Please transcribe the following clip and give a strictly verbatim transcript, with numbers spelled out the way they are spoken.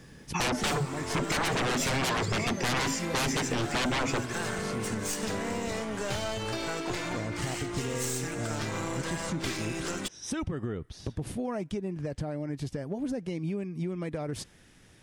Super groups. But before I get into that, Tyler, I want to just add, what was that game you and you and my daughter